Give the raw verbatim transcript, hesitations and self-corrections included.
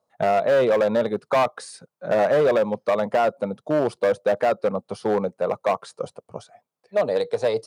Ää, ei ole neljäkymmentäkaksi, ää, ei ole, mutta olen käyttänyt kuusitoista ja käyttöönottosuunnitteilla kaksitoista prosenttia. No niin, eli se itse